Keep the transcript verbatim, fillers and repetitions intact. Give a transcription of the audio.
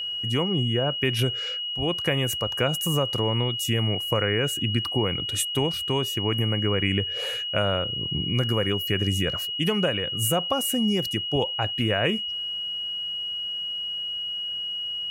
Идем, и я, опять же, под конец подкаста затрону тему эф эр эс и биткоина, то есть то, что сегодня наговорили, э, наговорил Федрезерв. Идем далее. Запасы нефти по эй пи ай